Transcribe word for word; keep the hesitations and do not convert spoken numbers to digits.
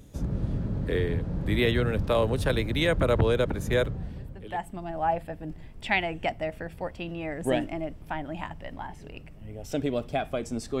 eh, diría yo, en un estado de mucha alegría para poder apreciar. The best moment of my life. I've been trying to get there for fourteen years, right. and, and it finally happened last week. There you go. Some people have cat fights in the school.